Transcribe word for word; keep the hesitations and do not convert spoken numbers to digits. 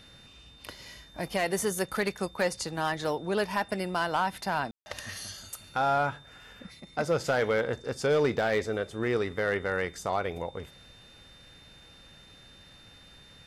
Okay, this is a critical question, Nigel. Will it happen in my lifetime? Uh, as I say, we're, it's early days and it's really very, very exciting what we've